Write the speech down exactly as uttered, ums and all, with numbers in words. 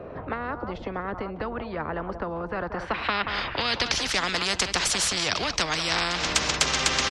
مع عقد اجتماعات دورية على مستوى وزارة الصحة وتكثيف عمليات التحسيسية والتوعية.